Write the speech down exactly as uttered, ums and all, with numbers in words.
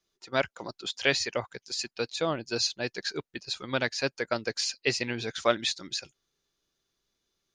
märkamatu stressirohketes situatsioonides, näiteks õppides või mõneks ettekandeks esinemiseks valmistumisel.